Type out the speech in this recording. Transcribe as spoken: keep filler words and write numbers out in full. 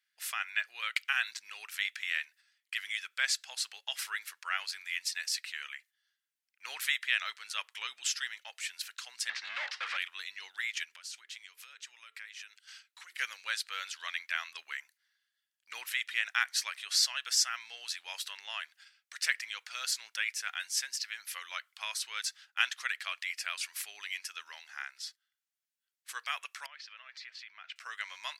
Fan Network and NordVPN, giving you the best possible offering for browsing the internet securely. NordVPN opens up global streaming options for content not available in your region by switching your virtual location quicker than Wes Burns running down the wing. NordVPN acts like your cyber Sam Morsey whilst online, protecting your personal data and sensitive info like passwords and credit card details from falling into the wrong hands. For about the price of an I T F C Match program a month,